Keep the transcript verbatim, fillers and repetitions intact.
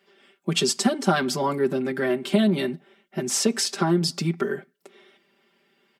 which is ten times longer than the Grand Canyon and six times deeper.